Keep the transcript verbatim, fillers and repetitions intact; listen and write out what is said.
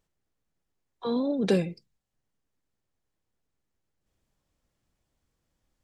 아 네.